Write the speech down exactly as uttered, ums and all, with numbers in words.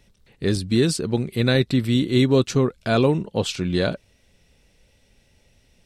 SBS এবং এনআইটিভি এই বছর অ্যালোন অস্ট্রেলিয়া